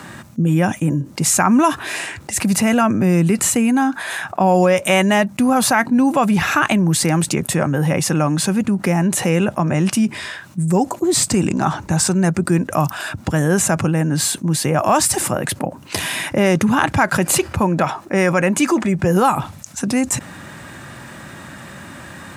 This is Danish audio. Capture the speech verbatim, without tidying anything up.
mere end det samler. Det skal vi tale om øh, lidt senere. Og øh, Anna, du har jo sagt, nu hvor vi har en museumsdirektør med her i Salon, så vil du gerne tale om alle de Vogue-udstillinger, der sådan er begyndt at brede sig på landets museer, også til Frederiksborg. Øh, du har et par kritikpunkter, øh, hvordan de kunne blive bedre. Så det